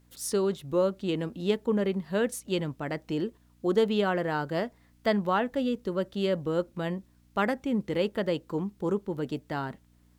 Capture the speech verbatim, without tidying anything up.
சோஜ் work எனும் இயக்குனரின் hertz எனும் படத்தில் உதவியாளராக தன் வாழ்க்கையைத் துவக்கிய பெர்க்மன் படத்தின் திரைக்கதைக்கும் பொறுப்பு வகித்தார்.